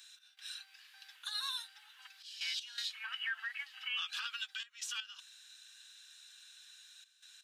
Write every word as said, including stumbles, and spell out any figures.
Your emergency. I'm having a baby side of the